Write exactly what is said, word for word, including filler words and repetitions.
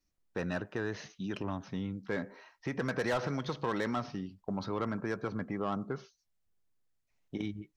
tener que decirlo, sí. Te, sí, te meterías en muchos problemas y como seguramente ya te has metido antes. Y